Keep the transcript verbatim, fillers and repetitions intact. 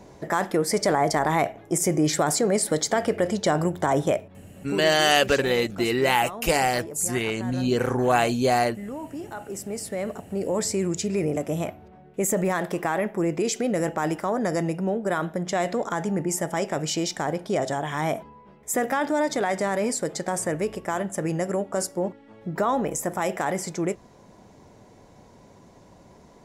सरकार की ओर से चलाया जा रहा है। इससे देशवासियों में स्वच्छता के प्रति जागरूकता आई है। Madre de la cazze, mi royal। लोग भी अब इसमें स्वयं अपनी ओर से रुचि लेने लगे हैं। इस अभियान के कारण पूरे देश में नगर पालिकाओं, नगर निगमों, ग्राम पंचायतों आदि में भी सफाई का विशेष कार्य किया जा रहा है। सरकार द्वारा चलाए जा रहे स्वच्छता सर्वे के कारण सभी नगरों, कस्बों, गाँव में सफाई कार्य से जुड़े